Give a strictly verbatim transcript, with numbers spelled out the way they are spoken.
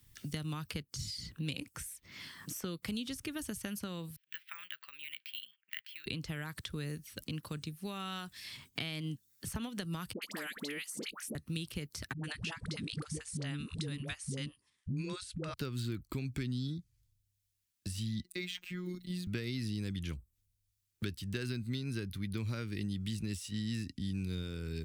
their market mix. So can you just give us a sense of the founder community that you interact with in Côte d'Ivoire and some of the market characteristics that make it an attractive ecosystem to invest in? Most part of the company, the H Q is based in Abidjan. But it doesn't mean that we don't have any businesses in uh,